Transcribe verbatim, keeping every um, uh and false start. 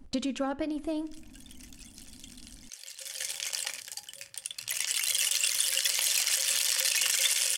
Did you drop anything?